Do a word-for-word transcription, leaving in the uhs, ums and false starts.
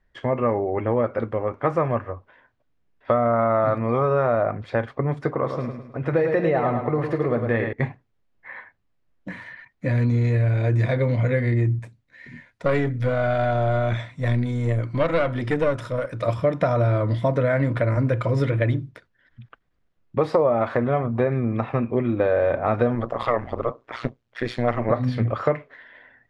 مش مرة، واللي هو تقريبا كذا مرة. فالموضوع ده مش عارف، كل ما افتكره اصلا انت ضايقتني يا عم، كل ما افتكره بتضايق. يعني آه، دي حاجة محرجة جدا. طيب آه، يعني مرة قبل كده اتخ- اتأخرت على محاضرة يعني وكان عندك عذر غريب؟ بص، هو خلينا مبدئيا ان احنا نقول آه، انا دايما بتاخر على المحاضرات. مفيش مره ما رحتش مم. متاخر.